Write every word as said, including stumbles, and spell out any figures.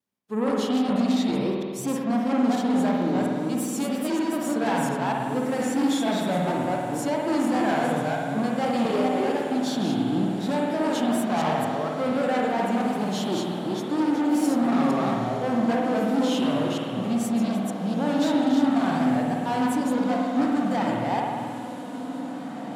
Прочие высшие, всех накормящих забыл, из всех тисков сразу, выкрасишь шаг забыл, всякую заразу, на доверие печенье, жарко очень стало, только ради печенье, и что уже все мало, он готов еще, веселить, больше не надо, а тело, ну куда, да?